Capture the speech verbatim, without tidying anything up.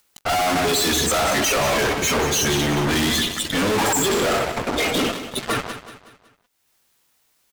And this is the battery charger, which obviously you will need in order to do that.